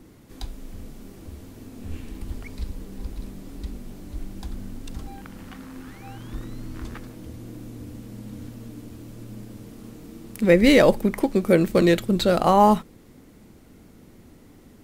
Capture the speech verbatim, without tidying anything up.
Weil wir ja auch gut gucken können von hier drunter. Ah.